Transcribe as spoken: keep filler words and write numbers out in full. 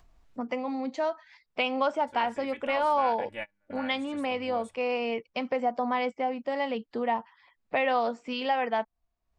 No tengo mucho, tengo si acaso, yo Certificado snack creo again. un That is año y just the medio worst. que empecé a tomar este hábito de la lectura, pero sí, la verdad,